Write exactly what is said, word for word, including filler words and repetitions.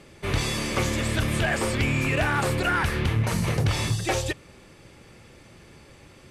Ještě srdce svírá strach, když tě